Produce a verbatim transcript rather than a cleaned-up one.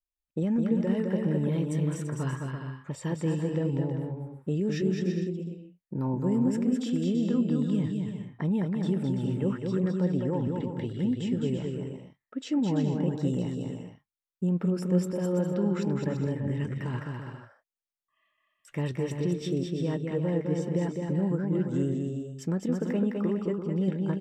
Я наблюдаю, как меняется Москва, фасады ее домов, ее жители. Новые москвичи есть другие. Они активные, легкие на подъем, предприимчивые. Почему они такие? Им просто стало душно в родных городках. С каждой встречей я открываю для себя новых людей, смотрю, как они крутят мир от